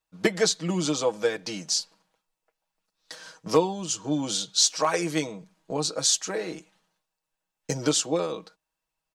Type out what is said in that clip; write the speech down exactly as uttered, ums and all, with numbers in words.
biggest losers of their deeds. Those whose striving was astray in this world.